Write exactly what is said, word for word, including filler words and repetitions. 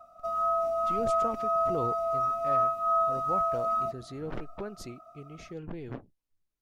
Geostrophic flow in air or water is a zero-frequency initial wave.